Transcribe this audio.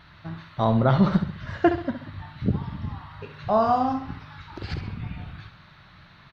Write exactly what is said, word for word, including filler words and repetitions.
Tahun berapa? Oh.